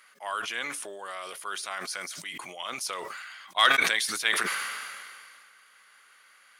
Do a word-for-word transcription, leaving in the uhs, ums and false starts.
Arjun for uh, the first time since week one. So, Arjun, thanks for the take for.